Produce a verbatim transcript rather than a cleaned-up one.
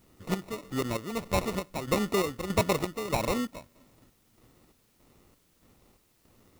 quince y en algunos casos hasta el veinte o el treinta por ciento de la renta.